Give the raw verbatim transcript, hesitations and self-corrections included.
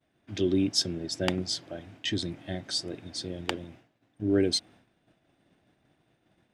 delete some of these things by choosing X so that you can see I'm getting rid of